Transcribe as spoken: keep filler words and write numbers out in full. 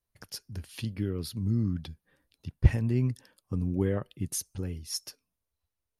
the figure's mood depending on where it's placed.